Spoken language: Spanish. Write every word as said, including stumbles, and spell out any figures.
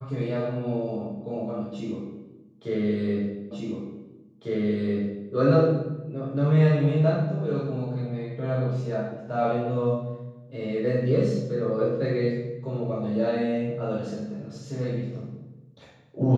que veía como, como cuando chico, que chico, que igual no, no, no me animé tanto, pero como que me entró la curiosidad. Estaba viendo eh, Ben diez, pero este que es como cuando ya es adolescente. No sé si lo habéis visto.